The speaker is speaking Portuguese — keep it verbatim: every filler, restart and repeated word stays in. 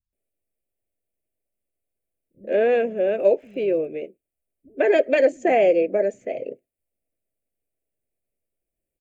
Aham, ou filme. Bora, bora série, bora série.